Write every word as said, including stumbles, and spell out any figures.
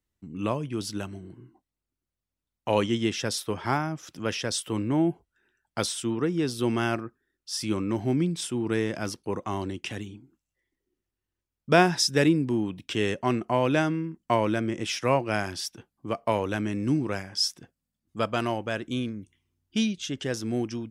لا یظلمون. آیه شصت و هفت و شصت و نه از سوره زمر، سی و نهمین سوره از قرآن کریم. بحث در این بود که آن عالم عالم اشراق است و عالم نور است و بنابراین هیچ یک از موجود